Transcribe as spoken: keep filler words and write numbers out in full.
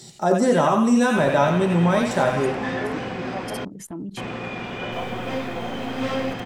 आज रामलीला मैदान में नुमाइश आहे। इस्लामी